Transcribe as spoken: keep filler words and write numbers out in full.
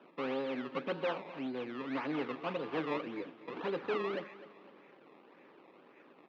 تتبع المعنية بالأمر غير رأية. هذا كله